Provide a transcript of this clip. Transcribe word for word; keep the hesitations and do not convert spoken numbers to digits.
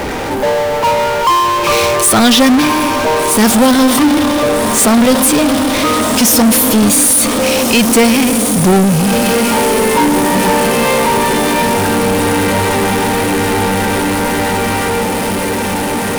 Sans jamais avoir vu, semble-t-il, que son fils était beau.